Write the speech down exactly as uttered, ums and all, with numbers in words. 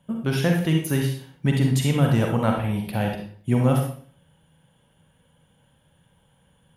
beschäftigt sich mit dem Thema der Unabhängigkeit junger